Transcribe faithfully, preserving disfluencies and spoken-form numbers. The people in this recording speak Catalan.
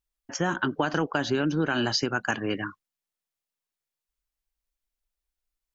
en quatre ocasions durant la seva carrera.